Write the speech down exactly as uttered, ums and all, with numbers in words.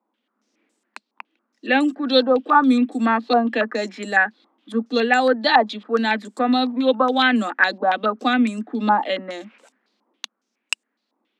Le ŋkuɖoɖo Kwame Nkrumah ƒe ŋkeke dzi la, dukplɔlawo de adzi ƒo na dukɔmeviwo be woanɔ agbe abe Kwame Nkrumah ene.